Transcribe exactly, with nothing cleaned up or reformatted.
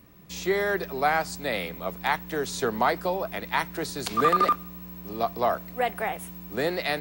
Shared last name of actor Sir Michael and actresses Lynn Lark. Redgrave. Lynn and